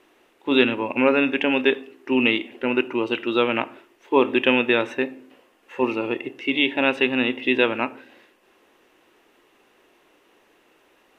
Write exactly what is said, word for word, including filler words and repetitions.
খুঁজে নেব। আমরা জানি দুইটার মধ্যে টু নেই, একটার মধ্যে টু আছে, টু যাবে না। ফোর দুইটার মধ্যে আছে, ফোর যাবে। এই থ্রি এখানে আছে, এখানে এই থ্রি যাবে না।